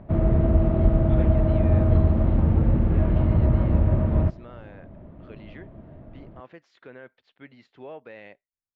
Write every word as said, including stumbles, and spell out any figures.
il y a des, euh, bâtiments euh, religieux. Puis en fait, si tu connais un petit peu l'histoire, ben